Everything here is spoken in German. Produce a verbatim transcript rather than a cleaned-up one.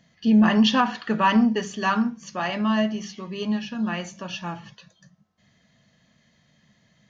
Die Mannschaft gewann bislang zweimal die slowenische Meisterschaft.